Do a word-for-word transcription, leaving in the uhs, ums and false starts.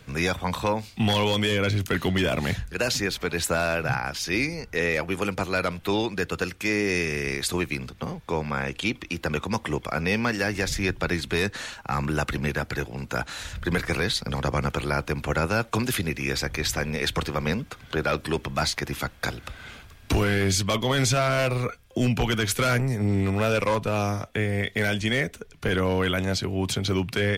Bon dia, Juanjo. Molt bon dia i gràcies per convidar-me. Gràcies per estar així. Eh, avui volem parlar amb tu de tot el que esteu vivint, no? Com a equip i també com a club. Anem allà, ja si et pareix bé, amb la primera pregunta. Primer que res, enhorabona per la temporada. Com definiries aquest any esportivament per al Club Bàsquet I F A C Calp? Pues va començar un poquet estrany, en una derrota eh, en Alginet, però l'any ha sigut, sense dubte,